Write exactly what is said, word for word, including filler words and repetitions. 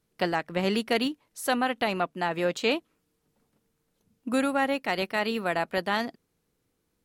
કલાક વહેલી કરી સમર ટાઈમ અપનાવ્યો છે. ગુરુવારે કાર્યકારી વડાપ્રધાન